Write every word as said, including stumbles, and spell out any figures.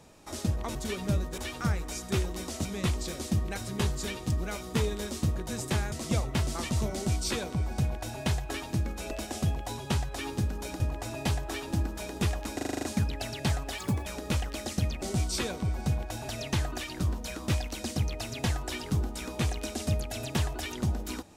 I'm to another that I ain't stealing. Mention, not to mention what I'm feeling. Cause this time, yo, I'm cold chillin'.